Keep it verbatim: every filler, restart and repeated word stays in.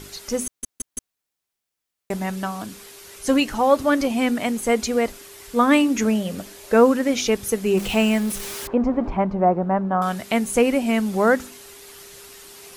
to Agamemnon. So he called one to him and said to it, Lying dream, go to the ships of the Achaeans into the tent of Agamemnon, and say to him word